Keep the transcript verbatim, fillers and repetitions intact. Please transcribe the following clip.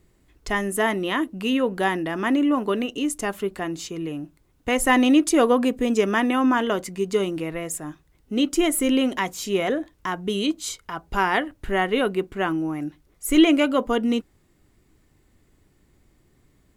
Tanzania gi Uganda maniluongo ni East African Shilling. Pesa ni nitiyogo gi pinje mane omaloch gi Jo-Ingeresa. Nitie siling achiel, abich, apar, prariyo gi prang'wen. Silingego pod ni